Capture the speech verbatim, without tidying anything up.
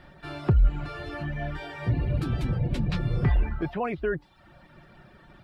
The twenty thirteen